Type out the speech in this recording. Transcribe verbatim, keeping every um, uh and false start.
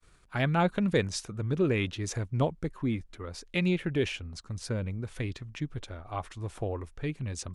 I am now convinced that the Middle Ages have not bequeathed to us any traditions concerning the fate of Jupiter after the fall of paganism.